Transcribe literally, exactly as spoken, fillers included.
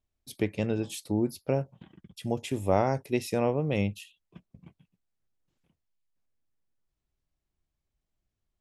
as pequenas atitudes para te motivar a crescer novamente.